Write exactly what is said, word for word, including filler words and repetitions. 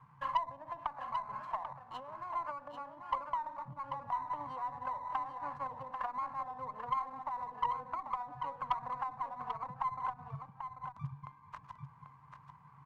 వినతి పత్రం అందించారు. ఏలూరు రోడ్డులోని పురపాలక సంఘ డంపింగ్ యార్డులో తరచూ జరిగే ప్రమాదాలను నివారించాలని కోరుతూ భవిష్యత్ భద్రతా దళం వ్యవస్థాపకం వ్యవస్థాపకం